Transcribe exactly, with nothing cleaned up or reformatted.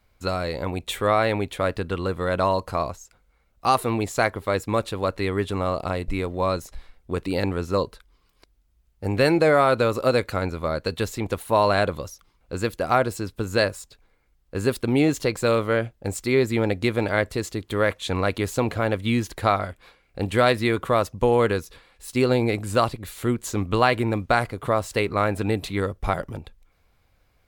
eye, and we try and we try to deliver at all costs. Often we sacrifice much of what the original idea was with the end result. And then there are those other kinds of art that just seem to fall out of us, as if the artist is possessed, as if the muse takes over and steers you in a given artistic direction like you're some kind of used car, and drives you across borders, stealing exotic fruits and blagging them back across state lines and into your apartment.